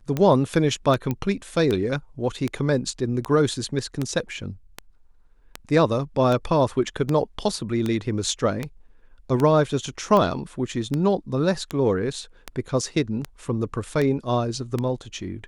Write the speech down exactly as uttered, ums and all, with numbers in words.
The one finished by complete failure what he commenced in the grossest misconception. The other, by a path which could not possibly lead him astray, arrived at a triumph which is not the less glorious because hidden from the profane eyes of the multitude.